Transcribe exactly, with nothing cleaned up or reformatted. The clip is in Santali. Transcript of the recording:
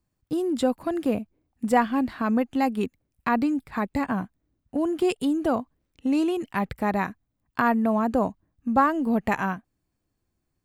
ᱤᱧ ᱡᱚᱠᱷᱚᱱ ᱜᱮ ᱡᱟᱦᱟᱱ ᱦᱟᱢᱮᱴ ᱞᱟᱹᱜᱤᱫ ᱟᱹᱰᱤᱧ ᱠᱷᱟᱴᱟᱜᱼᱟ ᱩᱱᱜᱮ ᱤᱧ ᱫᱚ ᱞᱤᱞᱤᱧ ᱟᱴᱠᱟᱨᱟ ᱟᱨ ᱱᱚᱶᱟ ᱫᱚ ᱵᱟᱝ ᱜᱷᱚᱴᱟᱜᱼᱟ ᱾